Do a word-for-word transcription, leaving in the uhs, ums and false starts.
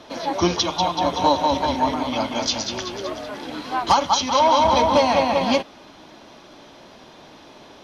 कुल जहां में खौफ की दीवानी आ गया हर चिरों पे